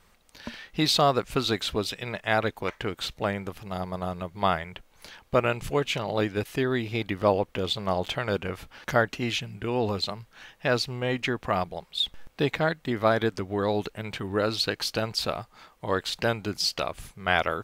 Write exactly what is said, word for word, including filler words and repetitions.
He saw that physics was inadequate to explain the phenomenon of mind, but unfortunately the theory he developed as an alternative, Cartesian dualism, has major problems. Descartes divided the world into res extensa, or extended stuff, matter,